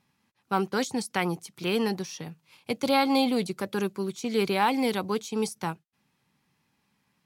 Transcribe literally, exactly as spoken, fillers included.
Вам точно станет теплее на душе. Это реальные люди, которые получили реальные рабочие места.